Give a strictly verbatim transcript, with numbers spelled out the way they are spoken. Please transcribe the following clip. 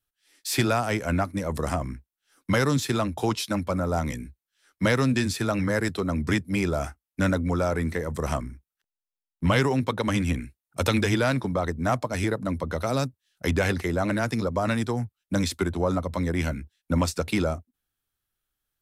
Sila ay anak ni Abraham. Mayroon silang coach ng panalangin. Mayroon din silang merito ng Brit Mila na nagmula rin kay Abraham. Mayroong pagkamahinhin. At ang dahilan kung bakit napakahirap ng pagkakalat ay dahil kailangan nating labanan ito ng espiritual na kapangyarihan na mas dakila